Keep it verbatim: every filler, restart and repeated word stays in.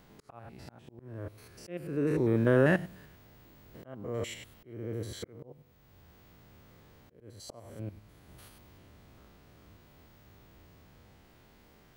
If the winner brush is scribble is soften.